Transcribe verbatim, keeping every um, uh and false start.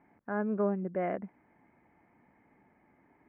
I'm going to bed.